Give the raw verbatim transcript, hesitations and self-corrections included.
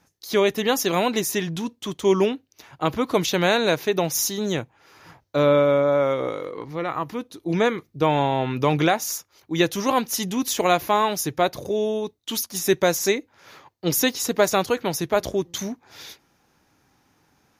qui aurait été bien, c'est vraiment de laisser le doute tout au long, un peu comme Shyamalan l'a fait dans Signe, euh, voilà, un peu, t- ou même dans, dans Glass, où il y a toujours un petit doute sur la fin, on sait pas trop tout ce qui s'est passé, on sait qu'il s'est passé un truc, mais on sait pas trop tout.